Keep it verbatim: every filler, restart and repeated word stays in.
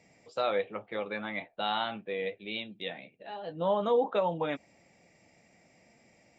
tú sabes, los que ordenan estantes, limpian. y, ah, no, no buscan un buen